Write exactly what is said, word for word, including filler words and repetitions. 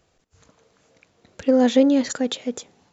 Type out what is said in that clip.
приложение скачать